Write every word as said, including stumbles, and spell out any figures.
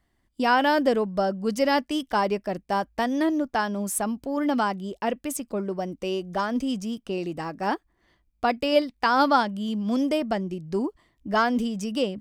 ಯಾರಾದರೊಬ್ಬ ಗುಜರಾತಿ ಕಾರ್ಯಕರ್ತ ತನ್ನನ್ನು ತಾನು ಸಂಪೂರ್ಣವಾಗಿ ಅರ್ಪಿಸಿಕೊಳ್ಳುವಂತೆ ಗಾಂಧೀಜಿ ಕೇಳಿದಾಗ, ಪಟೇಲ್ ತಾವಾಗಿ ಮುಂದೆ ಬಂದಿದ್ದು, ಗಾಂಧೀಜಿಗೆ